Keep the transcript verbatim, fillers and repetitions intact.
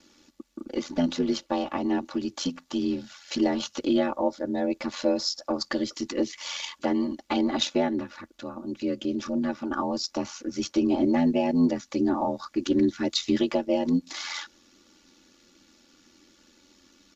ist natürlich bei einer Politik, die vielleicht eher auf America First ausgerichtet ist, dann ein erschwerender Faktor. Und wir gehen schon davon aus, dass sich Dinge ändern werden, dass Dinge auch gegebenenfalls schwieriger werden.